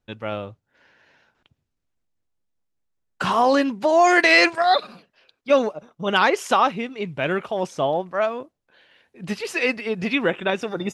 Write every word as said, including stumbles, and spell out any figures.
Good, bro. Colin Borden, bro. Yo, when I saw him in Better Call Saul, bro, did you say? Did you recognize him when he